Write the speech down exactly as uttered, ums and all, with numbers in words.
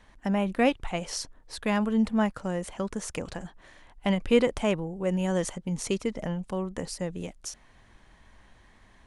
I made great pace, scrambled into my clothes helter-skelter, and appeared at table when the others had been seated and unfolded their serviettes.